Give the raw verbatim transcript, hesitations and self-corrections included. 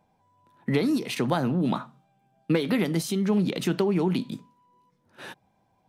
人也是万物嘛，每个人的心中也就都有理。